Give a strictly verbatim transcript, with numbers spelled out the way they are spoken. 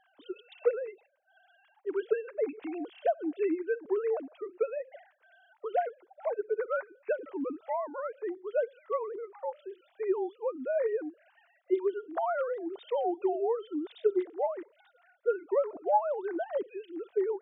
It was in eighteen seventy that William Trevilick was out quite a bit of a gentleman farmer, I think, was out strolling across his fields one day, and he was admiring the stall doors and silly whites that had grown wild in the hedges in the field